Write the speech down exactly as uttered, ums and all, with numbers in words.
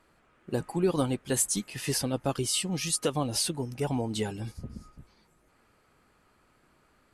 La couleur dans les plastiques fait son apparition juste avant la Seconde Guerre mondiale.